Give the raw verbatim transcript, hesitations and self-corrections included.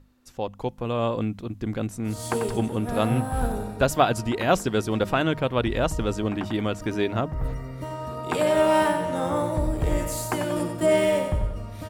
Ford Coppola und, und dem ganzen Drum und Dran. Das war also die erste Version. Der Final Cut war die erste Version, die ich jemals gesehen habe.